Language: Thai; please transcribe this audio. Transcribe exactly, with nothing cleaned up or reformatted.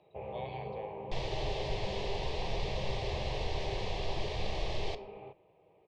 ผมก็อาจจะ